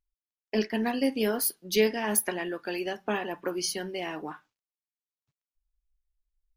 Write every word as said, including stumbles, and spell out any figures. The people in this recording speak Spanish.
El Canal de Dios llega hasta la localidad para la provisión de agua.